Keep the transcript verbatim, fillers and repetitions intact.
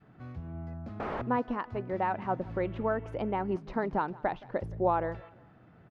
My cat figured out how the fridge works, and now he's turned on fresh, crisp water.